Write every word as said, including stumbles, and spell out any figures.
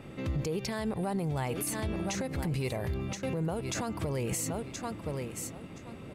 daytime running lights, daytime running trip lights. computer, trip remote computer. trunk release, remote trunk release.